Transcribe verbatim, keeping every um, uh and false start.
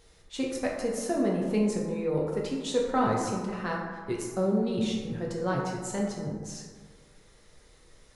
She expected so many things of New York that each surprise seemed to have its own niche in her delighted sentiments.